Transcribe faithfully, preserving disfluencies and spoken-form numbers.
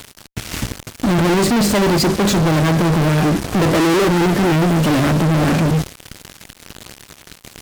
L'organisme està dirigit pel subdelegat del govern, depenent orgànicament del delegat de govern.